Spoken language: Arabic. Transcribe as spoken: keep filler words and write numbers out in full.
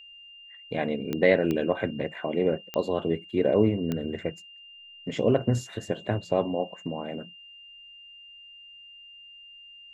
يعني الدايرة اللي الواحد بقت حواليه بقت أصغر بكتير قوي من اللي فاتت. مش هقول لك ناس خسرتها بسبب مواقف معينة.